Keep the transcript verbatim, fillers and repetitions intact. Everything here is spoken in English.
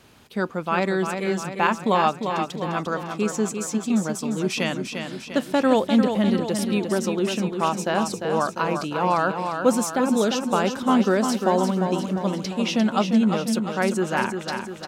Care providers is backlogged due to the number of cases seeking resolution. The Federal Independent Dispute Resolution Process, or I D R, was established by Congress following the implementation of the No Surprises Act.